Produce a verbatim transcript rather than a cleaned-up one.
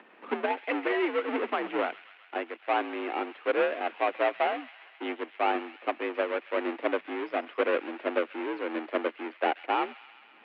And Barry, where can we find you at? You can find me on Twitter at HawkAlpha. You can find companies I work for, Nintendo Fuse, on Twitter at Nintendo Fuse or Nintendo Fuse dot com.